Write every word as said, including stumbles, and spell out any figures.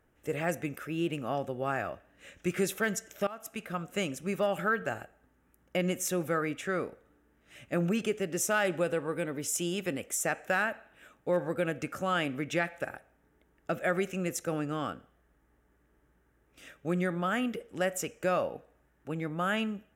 that has been creating all the while. Because, friends, thoughts become things. We've all heard that. And it's so very true. And we get to decide whether we're going to receive and accept that, or we're going to decline, reject that, of everything that's going on. When your mind lets it go, when your mind